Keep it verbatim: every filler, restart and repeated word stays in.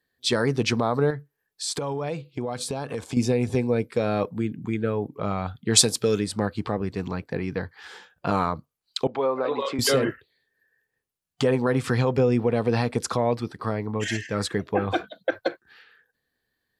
Jerry, the Germometer, Stowaway. He watched that. If he's anything like uh, we we know uh, your sensibilities, Mark, he probably didn't like that either. Um, O'Boyle ninety-two said, "Getting ready for Hillbilly, whatever the heck it's called," with the crying emoji. That was great, Boyle.